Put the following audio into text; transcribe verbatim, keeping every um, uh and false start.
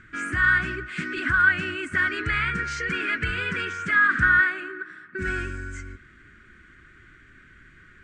Seid die Häuser, die Menschen, hier bin ich daheim mit